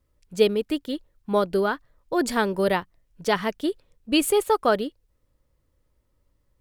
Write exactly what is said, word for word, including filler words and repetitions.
ଯେମିତିକି ମଦୁଆ ଓ ଝାଙ୍ଗୋରା, ଯାହାକି ବିଶେଷ କରି